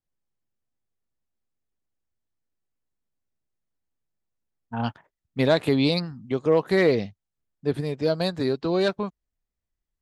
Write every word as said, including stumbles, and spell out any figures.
Ah, mira qué bien. Yo creo que definitivamente yo te voy a